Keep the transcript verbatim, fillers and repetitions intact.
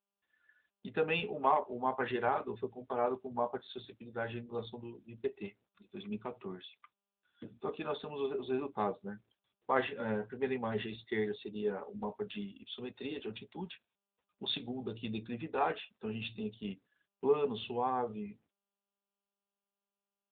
E também o mapa, o mapa gerado foi comparado com o mapa de suscetibilidade de angulação do I P T, de dois mil e quatorze. Então aqui nós temos os, os resultados, né? A primeira imagem à esquerda seria o mapa de hipossometria, de altitude. O segundo aqui, declividade. Então a gente tem aqui plano, suave,